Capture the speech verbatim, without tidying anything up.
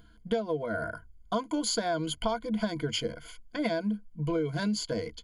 Delaware, Uncle Sam's Pocket Handkerchief, and Blue Hen State.